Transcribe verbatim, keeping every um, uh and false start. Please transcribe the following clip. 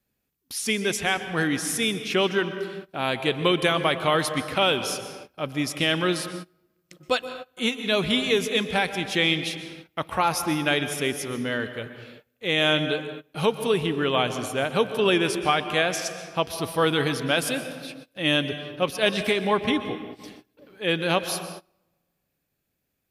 seen this happen, where he's seen children uh, get mowed down by cars because of these cameras. But, you know, he is impacting change across the United States of America. And hopefully he realizes that. Hopefully this podcast helps to further his message and helps educate more people. It helps